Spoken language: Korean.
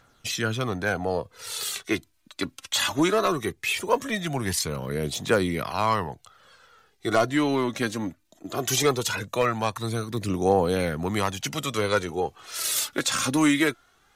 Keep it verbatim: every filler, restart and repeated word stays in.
하셨는데 뭐 이렇게, 이렇게 자고 일어나도 이렇게 피로가 풀리는지 모르겠어요. 예, 진짜 이게 아, 막 라디오 이렇게 좀 한 두 시간 더 잘 걸 막 그런 생각도 들고 예, 몸이 아주 찌뿌드도 해가지고 자도 이게